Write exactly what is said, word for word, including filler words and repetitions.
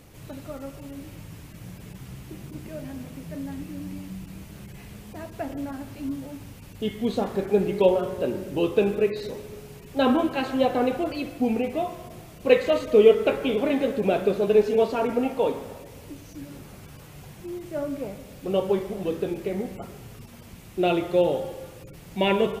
perkara kuwi iki ora ngerti tenan iki. Sabarno atimu. Ibu saged ngendika ngaten, mboten priksa. Namun kasunyatanipun ibu menika priksa sedaya tekliwer ingkang dumados wonten ing Singasari menika. Iya nggih. Menapa ibu mboten kemutan nalika manut